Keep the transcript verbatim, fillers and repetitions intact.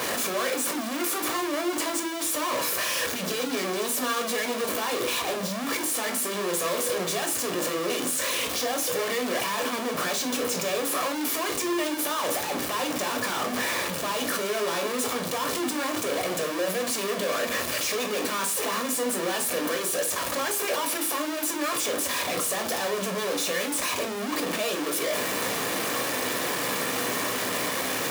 Four is the year for prioritizing yourself. Begin your new smile journey with Byte, and you can start seeing results in just two to three weeks. Just order your at-home impression kit today for only fourteen ninety-five at Byte dot com. Byte clear aligners are doctor-directed and delivered to your door. Treatment costs thousands less than braces. Plus, they offer financing options, accept eligible insurance, and you can pay with your